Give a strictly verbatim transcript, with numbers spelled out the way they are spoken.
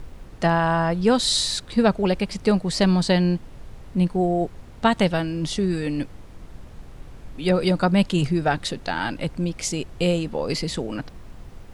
jos hyvä kuulija keksit jonkun semmoisen niin kuin pätevän syyn, jonka mekin hyväksytään, että miksi ei voisi suunnata